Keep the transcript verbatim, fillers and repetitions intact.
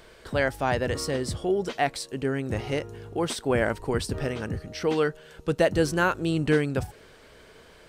clarify that it says hold X during the hit, or square, of course, depending on your controller, but that does not mean during the